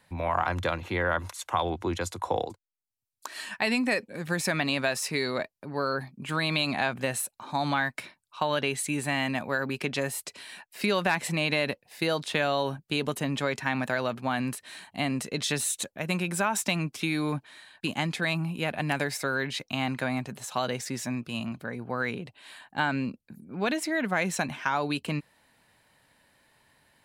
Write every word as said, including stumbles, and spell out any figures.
more, I'm done here. It's probably just a cold. I think that for so many of us who were dreaming of this Hallmark holiday season where we could just feel vaccinated, feel chill, be able to enjoy time with our loved ones. And it's just, I think, exhausting to be entering yet another surge and going into this holiday season being very worried. Um, what is your advice on how we can